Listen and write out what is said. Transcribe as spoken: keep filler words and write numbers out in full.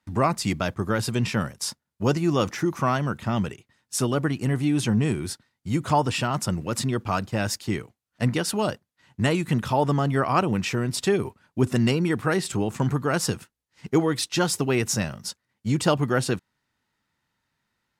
Brought to you by Progressive Insurance. Whether you love true crime or comedy, celebrity interviews or news, you call the shots on what's in your podcast queue. And guess what? Now you can call them on your auto insurance too with the Name Your Price tool from Progressive. It works just the way it sounds. You tell Progressive.